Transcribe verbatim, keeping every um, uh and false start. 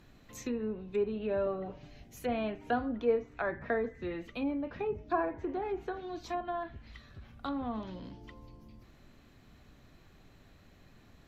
YouTube video saying some gifts are curses, and in the crazy part today, someone was trying to um